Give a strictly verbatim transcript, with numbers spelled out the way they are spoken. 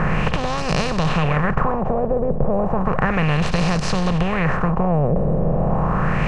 Able, however, to enjoy the repose of the eminence they had so laboriously gained.